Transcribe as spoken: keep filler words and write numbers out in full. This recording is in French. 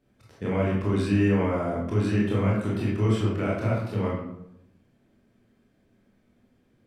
Et on va les poser, on va poser les tomates côté peau sur le plat à tarte et on va